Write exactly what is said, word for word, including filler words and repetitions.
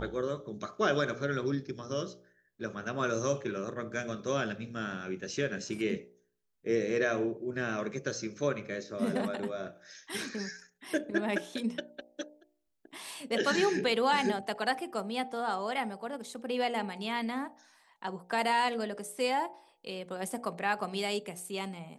recuerdo, con Pascual, bueno, fueron los últimos dos, los mandamos a los dos, que los dos roncaban con todo en la misma habitación, así que eh, era una orquesta sinfónica eso a la madrugada. Me imagino. Después había un peruano, ¿te acordás que comía toda hora? Me acuerdo que yo por ahí iba a la mañana a buscar algo, lo que sea, eh, porque a veces compraba comida ahí que hacían eh,